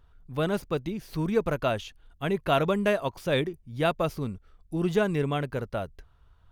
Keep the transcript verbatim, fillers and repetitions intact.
वनस्पती सूर्यप्रकाश आणि कार्बन डाय ऑक्साईड यापासून ऊर्जा निर्माण करतात.